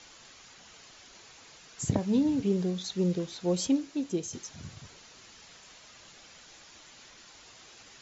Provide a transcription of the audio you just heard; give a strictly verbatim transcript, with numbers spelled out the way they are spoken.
Сравнение Windows, Windows восемь и десять.